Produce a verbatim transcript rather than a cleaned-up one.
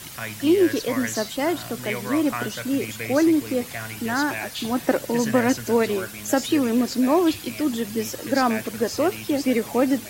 Клиники это сообщают, что к Альжире пришли школьники на осмотр лаборатории. Сообщила им эту новость, и тут же без грамма подготовки переходит